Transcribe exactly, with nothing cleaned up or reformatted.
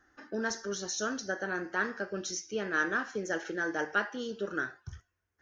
Unes processons de tant en tant que consistien a anar fins al final del pati i tornar.